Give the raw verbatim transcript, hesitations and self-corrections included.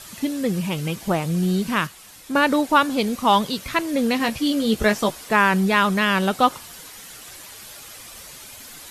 ขึ้นหนึ่งแห่งในแขวงนี้ค่ะมาดูความเห็นของอีกท่านหนึ่งนะคะที่มีประสบการณ์ยาวนานแล้วก็